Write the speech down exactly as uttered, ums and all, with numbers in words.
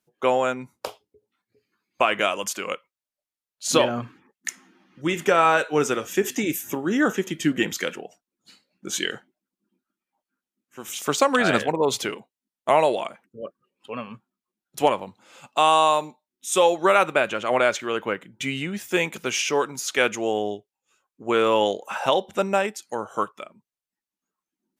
going. By God, let's do it. So yeah. we've got, what is it, a fifty-three or fifty-two game schedule this year? For for some reason, I, it's one of those two. I don't know why. What? It's one of them. It's one of them. Um, so right out of the bat, Josh, I want to ask you really quick. Do you think the shortened schedule will help the Knights or hurt them?